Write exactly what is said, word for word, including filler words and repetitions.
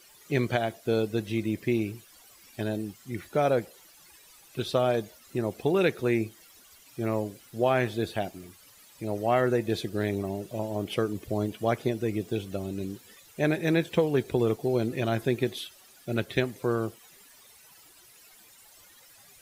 impact the, the G D P. And then you've got to decide, you know, politically, you know, why is this happening? You know, why are they disagreeing on, on certain points? Why can't they get this done? And and, and it's totally political, and, and I think it's an attempt for